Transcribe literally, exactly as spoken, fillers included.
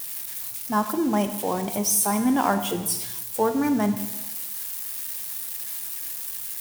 Malcolm Lightbourne is Simon Archard's former mentor.